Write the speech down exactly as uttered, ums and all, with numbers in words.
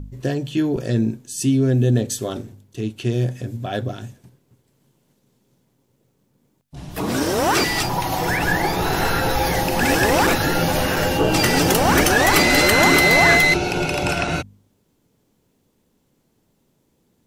Thank you and see you in the next one. Take care and bye bye.